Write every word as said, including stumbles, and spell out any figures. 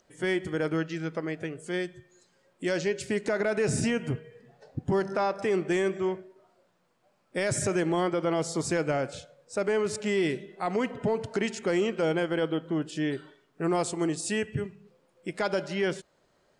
feito, o vereador Dida também tem feito, e a gente fica agradecido por estar atendendo essa demanda da nossa sociedade. Sabemos que há muito ponto crítico ainda, né, vereador Tucci, no nosso município, e cada dia